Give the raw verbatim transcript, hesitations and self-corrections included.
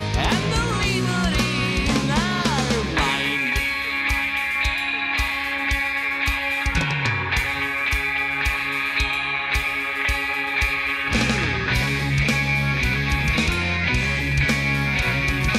and the river in our mind.